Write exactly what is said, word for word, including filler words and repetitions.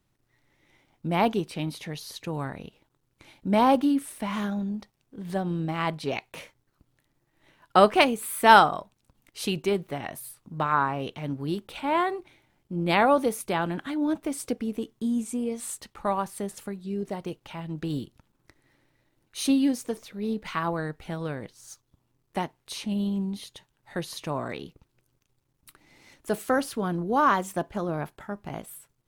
Maggie changed her story. Maggie found the magic. Okay, so she did this by, and we can narrow this down, and I want this to be the easiest process for you that it can be. She used the three power pillars that changed her story. The first one was the pillar of purpose.